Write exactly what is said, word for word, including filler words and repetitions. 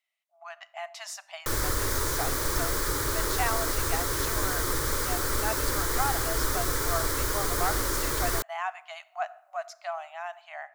would anticipate that this is so. So it's been challenging, I'm sure, you know, not just for economists, but for people in the markets to try to navigate what, what's going on here.